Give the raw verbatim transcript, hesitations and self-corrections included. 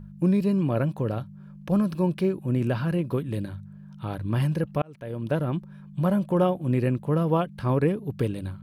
ᱩᱱᱤᱨᱮᱱ ᱢᱟᱨᱟᱝ ᱠᱚᱲᱟ, ᱯᱚᱱᱚᱛ ᱜᱚᱢᱠᱮ, ᱩᱱᱤ ᱞᱟᱦᱟᱨᱮᱭ ᱜᱚᱡ ᱞᱮᱱᱟ ᱟᱨ ᱢᱚᱦᱮᱱᱫᱨᱚᱯᱟᱞ ᱛᱟᱭᱚᱢ ᱫᱟᱨᱟᱢ ᱢᱟᱨᱟᱝ ᱠᱚᱲᱟ ᱩᱱᱤᱨᱮᱱ ᱠᱚᱲᱟᱣᱟᱜ ᱴᱷᱟᱣ ᱨᱮᱭ ᱩᱯᱮᱞᱮᱱᱟ ᱾